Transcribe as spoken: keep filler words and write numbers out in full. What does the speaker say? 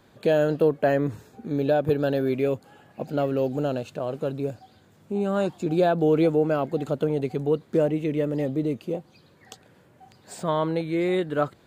क्या तो टाइम मिला, फिर मैंने वीडियो अपना व्लॉग बनाना स्टार्ट कर दिया। यहाँ एक चिड़िया है बोल रही है, वो मैं आपको दिखाता हूँ। ये देखिए बहुत प्यारी चिड़िया मैंने अभी देखी है सामने, ये दरख्त